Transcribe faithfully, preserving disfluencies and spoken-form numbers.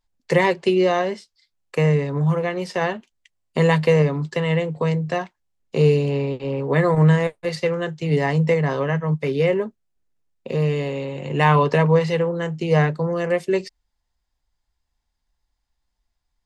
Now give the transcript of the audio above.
tres actividades que debemos organizar en las que debemos tener en cuenta, eh, bueno, una debe ser una actividad integradora rompehielo, eh, la otra puede ser una actividad como de reflexión.